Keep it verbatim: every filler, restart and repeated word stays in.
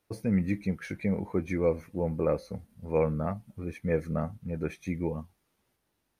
Radosnym i dzikim krzykiem uchodziła w głąb lasu, wolna, wyśmiewna, niedościgła.